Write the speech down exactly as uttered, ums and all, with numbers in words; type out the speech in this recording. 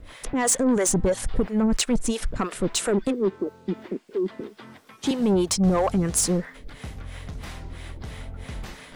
As Elizabeth could not receive comfort from Imogen's expectations, she made no answer.